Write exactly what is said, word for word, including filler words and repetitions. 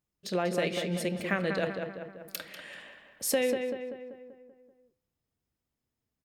utilizations in Canada. So